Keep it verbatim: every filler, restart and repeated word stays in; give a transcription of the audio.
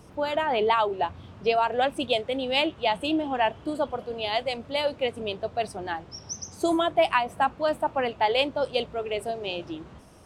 fuera del aula, llevarlo al siguiente nivel y así mejorar tus oportunidades de empleo y crecimiento personal. Súmate a esta apuesta por el talento y el progreso de Medellín.